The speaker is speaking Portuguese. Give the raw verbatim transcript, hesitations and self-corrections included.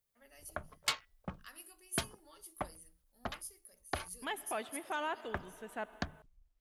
Na verdade, amiga, eu pensei em um monte de coisa. Um monte de coisa. Juro, Mas pode me falar tudo, você sabe.